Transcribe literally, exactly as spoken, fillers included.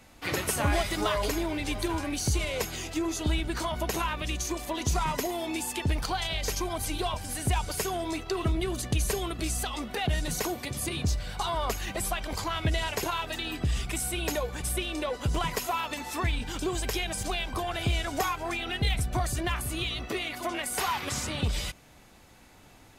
What did my community do to me? Shit. Usually we come from poverty, truthfully try to ruin me. Skipping class, truancy officers out pursuing me. Through the music, he's soon to be something better than school can teach. Uh, it's like I'm climbing out of poverty. Casino, casino, black five and three. Lose again, I swear I'm gonna hit a robbery on the next person I see it in big from that slot machine.